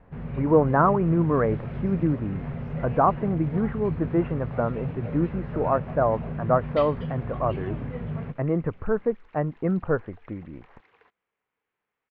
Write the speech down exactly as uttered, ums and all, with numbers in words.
We will now enumerate a few duties, adopting the usual division of them into duties to ourselves and ourselves and to others, and into perfect and imperfect duties.